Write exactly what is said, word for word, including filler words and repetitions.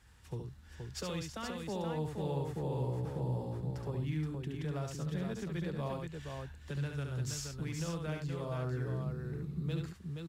For, for, so it's time so for, for, for, for, for you to tell us something a little bit about the Netherlands. We know that you are milk milk